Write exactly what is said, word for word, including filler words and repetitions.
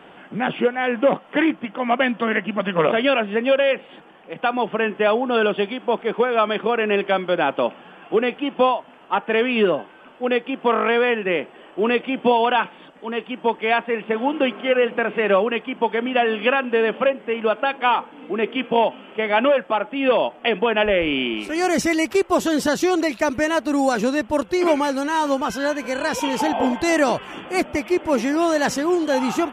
Nacional dos, crítico momento del equipo tricolor. Señoras y señores, estamos frente a uno de los equipos que juega mejor en el campeonato. Un equipo atrevido, un equipo rebelde, un equipo voraz, un equipo que hace el segundo y quiere el tercero, un equipo que mira el grande de frente y lo ataca, un equipo que ganó el partido en buena ley. Señores, el equipo sensación del campeonato uruguayo, Deportivo Maldonado, más allá de que Racing es el puntero, este equipo llegó de la segunda división